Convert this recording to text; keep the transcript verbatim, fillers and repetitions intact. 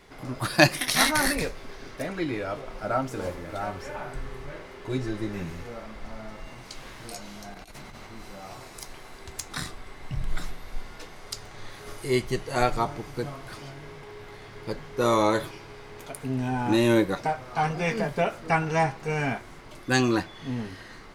हाँ नहीं टाइम ले लिया आप आराम से लगाइए आराम से कोई जल्दी नहीं है एक kita kapuk betul nih mereka tangga kata tangga ke tangga